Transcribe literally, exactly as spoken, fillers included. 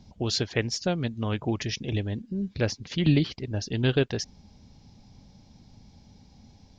Große Fenster mit neugotischen Elementen lassen viel Licht in das Innere des